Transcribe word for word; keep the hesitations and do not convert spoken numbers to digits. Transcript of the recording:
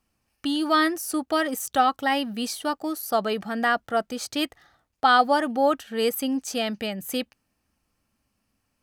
P one सुपरस्टकलाई विश्वको सबैभन्दा प्रतिष्ठित पावरबोट रेसिङ च्याम्पियनसिप।